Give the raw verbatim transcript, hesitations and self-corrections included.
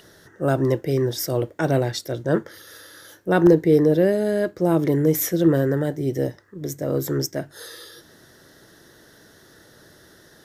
Labne peyniri solib aralashtirdim. Labne peyniri plavlenniy sirmi nima deydi bizda o'zimizda.